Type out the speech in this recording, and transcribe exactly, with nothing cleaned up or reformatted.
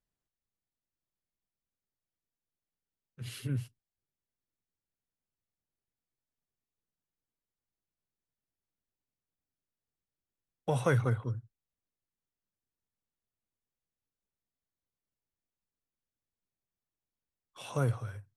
あ、はいはいはい。はいはい。